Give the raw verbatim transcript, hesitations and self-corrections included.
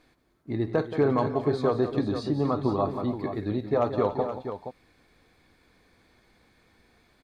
Il est actuellement professeur d'études cinématographiques et de littérature contemporaine.